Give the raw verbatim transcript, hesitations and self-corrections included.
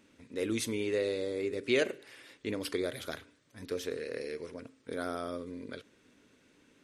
de Luismi y de, y de Pierre, y no hemos querido arriesgar. Entonces, eh, pues bueno, era el